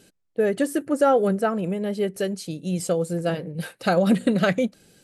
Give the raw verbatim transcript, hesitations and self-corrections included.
对，就是不知道文章里面那些珍奇异兽是在台湾的哪一